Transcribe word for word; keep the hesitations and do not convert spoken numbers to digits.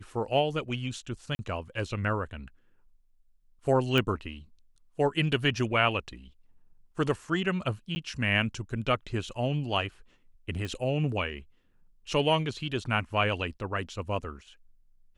for all that we used to think of as American, for liberty, for individuality, for the freedom of each man to conduct his own life in his own way, so long as he does not violate the rights of others.